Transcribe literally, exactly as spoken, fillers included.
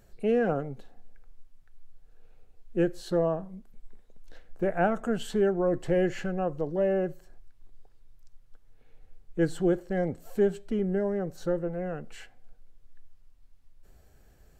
And it's uh, the accuracy of rotation of the lathe is within fifty millionths of an inch.